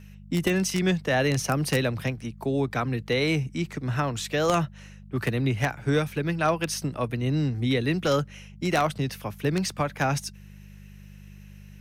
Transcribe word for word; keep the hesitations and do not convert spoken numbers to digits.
I denne time der er det en samtale omkring de gode gamle dage i Københavns gader. Du kan nemlig her høre Flemming Lauritsen og veninden Mia Lindblad i et afsnit fra Flemmings podcast.